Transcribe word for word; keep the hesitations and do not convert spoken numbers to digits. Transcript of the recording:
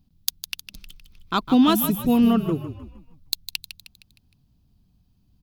Akoma si pon no do.